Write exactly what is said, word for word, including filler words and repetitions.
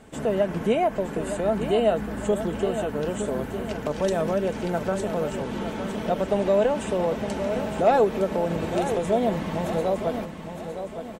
Что, я где я толкаю, все, где я, что случилось, я говорю, что вот попали аварию, ты на трассе подошел. Я потом говорил, что вот, давай у тебя кого-нибудь есть, позвоним, он сказал, парень.